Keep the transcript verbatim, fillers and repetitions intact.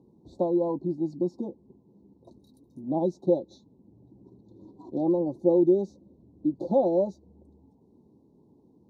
Start you out with a piece of this biscuit. Nice catch. And I'm not going to throw this because